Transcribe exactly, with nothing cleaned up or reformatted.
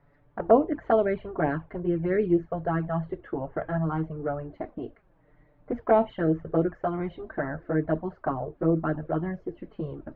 A boat acceleration graph can be a very useful diagnostic tool for analyzing rowing technique. This graph shows the boat acceleration curve for a double scull rowed by the brother and sister team of